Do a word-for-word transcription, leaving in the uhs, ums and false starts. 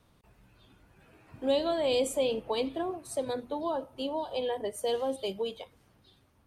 Luego de ese encuentro, se mantuvo activo en las reservas de Huila.